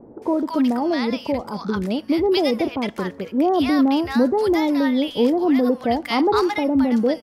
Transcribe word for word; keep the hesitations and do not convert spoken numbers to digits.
கோடிக்கு மேல இருக்கும் அப்படின்னு மிகுந்த எதிர்பார்ப்பு இருக்கு. ஏன் அப்படின்னா முதல் நாள்லயே உலகம் முழுக்க அமரன் படம் வந்து